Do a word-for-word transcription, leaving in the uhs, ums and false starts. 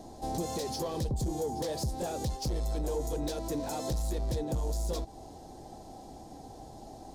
Put that drama to a rest. Stop tripping over nothing. I've been sipping on something.